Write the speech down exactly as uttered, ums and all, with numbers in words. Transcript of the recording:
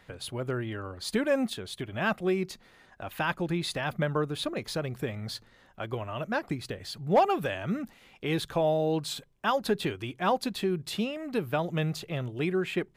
Whether you're a student, a student athlete, a faculty, staff member, there's so many exciting things uh, going on at Mac these days. One of them is called Altitude, the Altitude Team Development and Leadership